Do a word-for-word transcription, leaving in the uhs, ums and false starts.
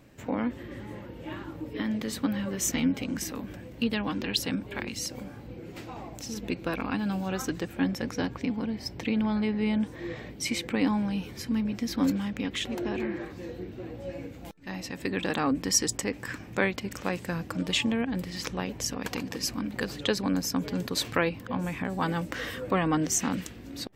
for, and this one have the same thing, so either one they're same price. So this is a big bottle. I don't know what is the difference exactly. What is three in one Livian Sea Spray only, so maybe this one might be actually better. Guys, I figured that out. This is thick, very thick, like a conditioner, and this is light, so I take this one because I just wanted something to spray on my hair when I'm where I'm on the sun. So